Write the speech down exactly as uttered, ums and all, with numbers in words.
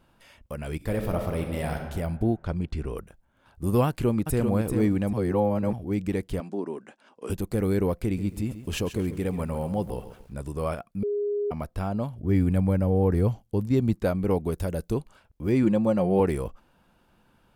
ona wikare barabara-inĩ ya Kiambu Kamiti Road. Thutha wa kilomita ĩmwe wĩyune Moirono wĩingĩre Kiambu Road, ũhĩtũke rũĩ rwa Kĩrigiti ũcoke wĩingĩre mwena wa motho, na thutha wa matano wĩyune mwena wa ũrĩo ũthiĩ mita mĩrongo ĩtandatũ wĩyune mwena wa ũrĩo.